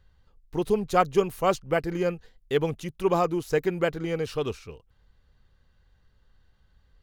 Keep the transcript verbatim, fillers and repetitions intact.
প্রথম চারজন first battalion এবং চিত্রবাহাদুর সেকেন্ড ব্যাটালিয়নের সদস্য